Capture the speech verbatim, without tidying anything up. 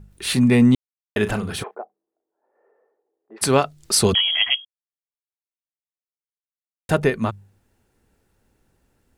神殿に入れたのでしょうか。実はそうだ。さて、ま